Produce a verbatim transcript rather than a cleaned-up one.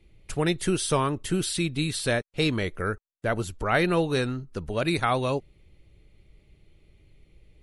twenty-two song, two C D set, Haymaker. That was Brian Olin, The Bloody Hollow.